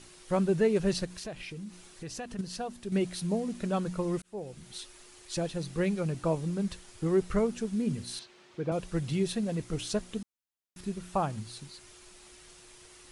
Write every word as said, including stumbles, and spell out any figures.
From the day of his accession, he set himself to make small economical reforms, such as bring on a government the reproach of meanness, without producing any perceptible to the finances.